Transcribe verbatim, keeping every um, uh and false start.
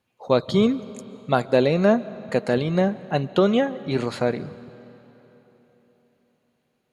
Joaquín, Magdalena, Catalina, Antonia y Rosario.